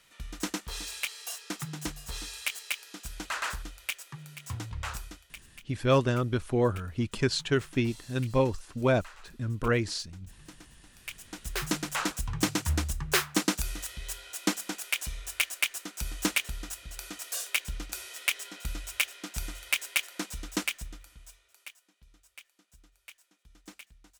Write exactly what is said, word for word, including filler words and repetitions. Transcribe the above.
He fell down before her. He kissed her feet, and both wept, embracing.